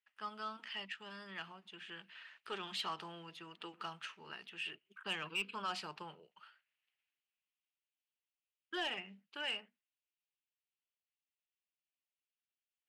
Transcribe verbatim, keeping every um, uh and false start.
刚刚开春，然后就是各种小动物就都刚出来，就是很容易碰到小动物。对对，